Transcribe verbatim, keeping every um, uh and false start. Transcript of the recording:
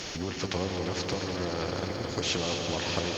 والفطار ونفطر، نخش بقى في مرحلة